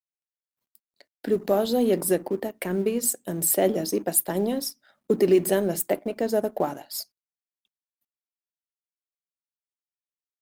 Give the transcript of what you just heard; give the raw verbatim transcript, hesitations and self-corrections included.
Proposa i executa canvis en celles i pestanyes utilitzant les tècniques adequades.